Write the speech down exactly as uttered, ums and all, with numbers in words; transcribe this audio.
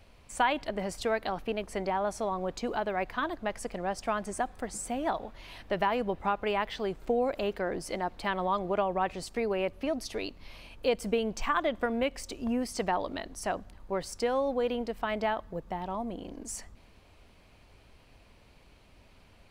Site of the historic El Phoenix in Dallas, along with two other iconic Mexican restaurants, is up for sale. The valuable property, actually four acres in Uptown along Woodall Rogers Freeway at Field Street. It's being touted for mixed-use development, so we're still waiting to find out what that all means.